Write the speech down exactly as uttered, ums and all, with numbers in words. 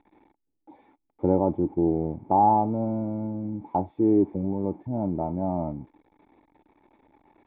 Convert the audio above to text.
그래가지고 나는 다시 동물로 태어난다면